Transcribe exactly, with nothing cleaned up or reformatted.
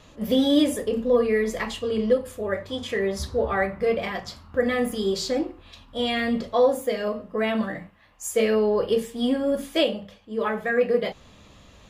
These employers actually look for teachers who are good at pronunciation and also grammar. So if you think you are very good at